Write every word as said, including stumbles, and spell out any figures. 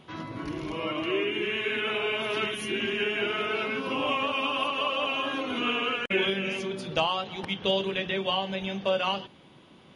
Însuți, dar, iubitorule de oameni, împărat,